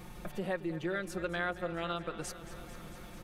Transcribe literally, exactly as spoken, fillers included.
have to have the endurance of the marathon runner, but the